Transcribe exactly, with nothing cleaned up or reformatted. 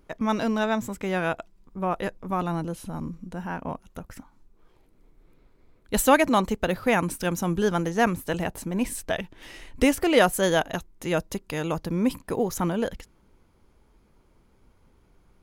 man undrar vem som ska göra valanalysen det här året också. Jag såg att någon tippade Schenström som blivande jämställdhetsminister. Det skulle jag säga att jag tycker låter mycket osannolikt.